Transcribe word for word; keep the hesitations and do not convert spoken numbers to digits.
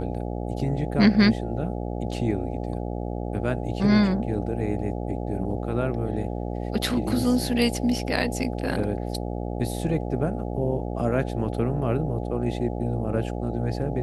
İkinci kampajında iki yıl gidiyor. Ve ben iki Hmm. buçuk yıldır ehliyet bekliyorum. O kadar böyle O çok uzun birincisi, süre etmiş gerçekten. evet. Ve sürekli ben o araç motorum vardı. Motorla işe biniyordum, araç kullanıyordum mesela.